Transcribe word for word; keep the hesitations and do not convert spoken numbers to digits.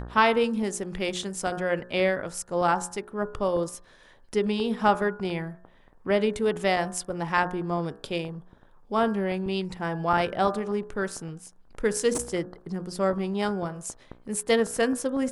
Hiding his impatience under an air of scholastic repose, Demi hovered near, ready to advance when the happy moment came, wondering meantime why elderly persons persisted in absorbing young ones, instead of sensibly